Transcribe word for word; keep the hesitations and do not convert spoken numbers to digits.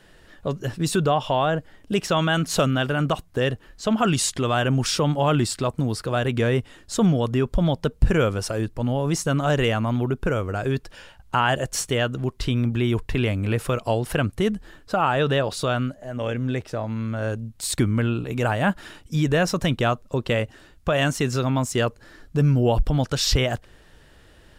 Og hvis du da har liksom en sønn eller en datter som har lyst til å være morsom og har lyst til at noe skal være gøy, så må de jo på en måte prøve seg ut på noe. Og hvis den arenaen hvor du prøver deg ut er et sted hvor ting blir gjort tilgjengelig for all fremtid, så er jo det også en enorm liksom skummel greie. I det så tenker jeg at ok, på en side så kan man si at det må på en måte skje et